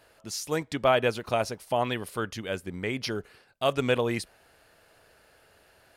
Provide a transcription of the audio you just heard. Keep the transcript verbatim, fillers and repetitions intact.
The Slink Dubai Desert Classic, fondly referred to as the Major of the Middle East.